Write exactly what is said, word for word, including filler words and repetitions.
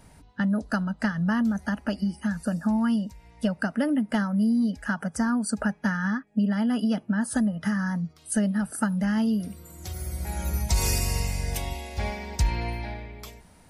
อนุกรรมการบ้านมาตัดไปอีกค่ะส่วนห้อยเกี่ยวกับเรื่องดังกล่าวนี้ข้าพเจ้าสุภัตตามีรายละเอียดมาเสนอทานเชิญรับฟังได้